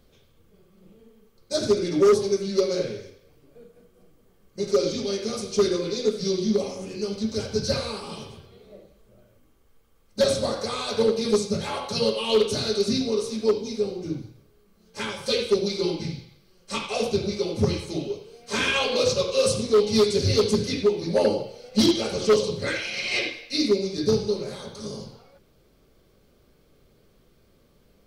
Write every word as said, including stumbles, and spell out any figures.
That's going to be the worst interview you ever had. Because you ain't concentrating on the interview, you already know you got the job. That's why God don't give us the outcome all the time, because he want to see what we going to do. How faithful we going to be. How often we going to pray for it. How much of us we going to give to him to get what we want. You got to trust the plan, even when you don't know the outcome.